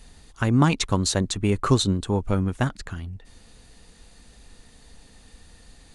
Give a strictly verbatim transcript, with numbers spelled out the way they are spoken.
I might consent to be a cousin to a poem of that kind.